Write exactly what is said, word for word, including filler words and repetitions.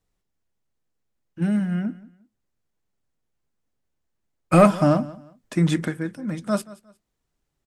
Uhum. Aham. Entendi perfeitamente. Nossa,